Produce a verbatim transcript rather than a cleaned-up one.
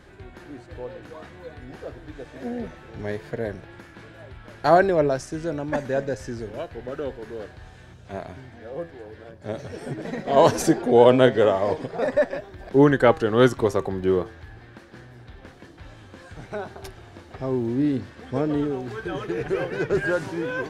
My friend. Hawa ni wala season ama the other season? Wako bado wako bora. Ah ah. Hawa sikuona grao. Huyu ni captain, huwezi kosa kumjua. How we? Money.